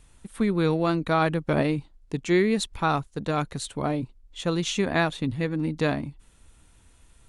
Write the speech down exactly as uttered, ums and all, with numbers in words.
If we will, one guide obey, the dreariest path, the darkest way, shall issue out in heavenly day.